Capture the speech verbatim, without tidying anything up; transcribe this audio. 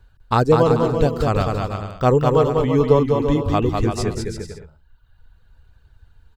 আজ আমার মনটা খারাপ, কারণ আমার প্রিয় দল মোটেই ভালো খেলছে না।